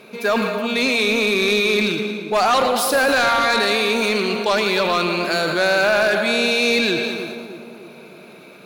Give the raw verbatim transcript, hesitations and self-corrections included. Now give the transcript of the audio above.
تضليل وأرسل عليهم طيرا أبابيل